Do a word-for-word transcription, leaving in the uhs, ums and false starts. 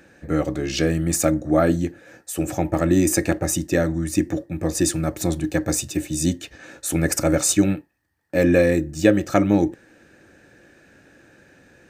Bird, j'ai aimé sa gouaille, son franc-parler et sa capacité à abuser pour compenser son absence de capacité physique, son extraversion. Elle est diamétralement opposée.